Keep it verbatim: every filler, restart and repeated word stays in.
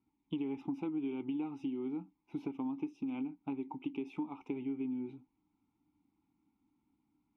Il est responsable de la bilharziose, sous sa forme intestinale, avec complications artério-veineuses.